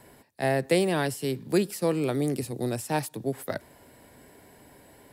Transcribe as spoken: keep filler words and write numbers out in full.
Teine asi võiks olla mingisugune säästupuhver.